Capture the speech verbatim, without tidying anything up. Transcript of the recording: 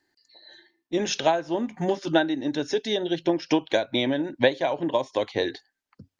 In Stralsund musst du dann den Intercity in Richtung Stuttgart nehmen, welcher auch in Rostock hält.